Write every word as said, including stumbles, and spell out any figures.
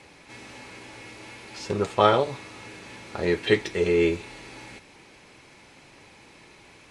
Cinephile. I have picked a